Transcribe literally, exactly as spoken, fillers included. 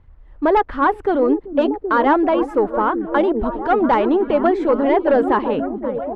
मला खास करून एक आरामदायी सोफा आणि भक्कम डायनिंग टेबल शोधण्यात रस आहे.